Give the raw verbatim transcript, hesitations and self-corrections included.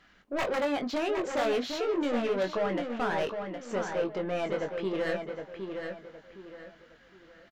What would Aunt Jane say if she knew you were going to fight? Cisco demanded of Peter.